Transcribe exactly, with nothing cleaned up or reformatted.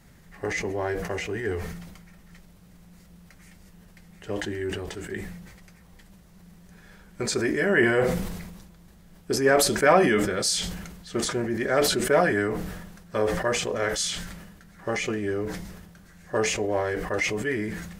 partial y, partial u, delta u, delta v. And so the area is the absolute value of this, so it's going to be the absolute value of partial x, partial u, partial y, partial v,